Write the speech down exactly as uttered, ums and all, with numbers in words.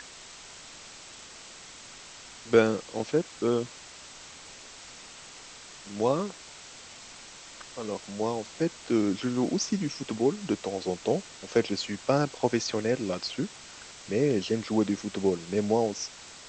Ben, en fait, euh, moi, alors moi, en fait, euh, je joue aussi du football de temps en temps. En fait, je suis pas un professionnel là-dessus, mais j'aime jouer du football. Mais moi,